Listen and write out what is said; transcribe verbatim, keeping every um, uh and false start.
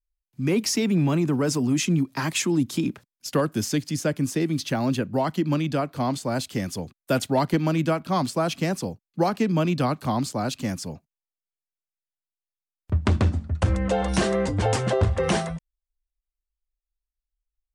Make saving money the resolution you actually keep. Start the sixty second savings challenge at rocketmoney.com slash cancel. That's rocketmoney.com slash cancel. rocketmoney.com slash cancel.